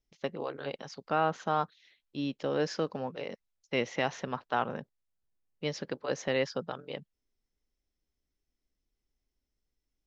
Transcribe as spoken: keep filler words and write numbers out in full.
hasta que vuelve a su casa y todo eso como que se, se hace más tarde. Pienso que puede ser eso también.